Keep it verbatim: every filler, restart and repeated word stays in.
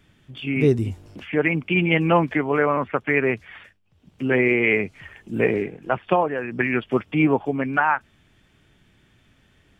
Vedi. Fiorentini e non, che volevano sapere le, le, la storia del Brivio Sportivo, come nacque,